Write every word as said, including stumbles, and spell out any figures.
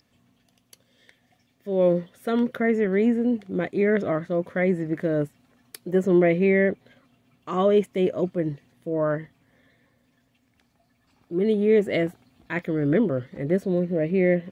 For some crazy reason, my ears are so crazy because this one right here always stay open for many years as I can remember. And this one right here